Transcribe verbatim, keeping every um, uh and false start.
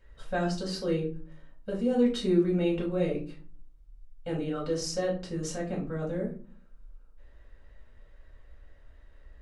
fast asleep, but the other two remained awake. And the eldest said to the second brother,